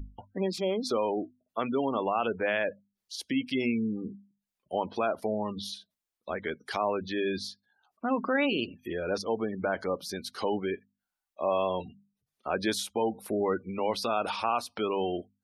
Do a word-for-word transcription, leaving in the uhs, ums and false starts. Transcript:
Mm-hmm. So I'm doing a lot of that, speaking on platforms like at colleges. Oh, great. Yeah, that's opening back up since COVID. Um, I just spoke for Northside Hospital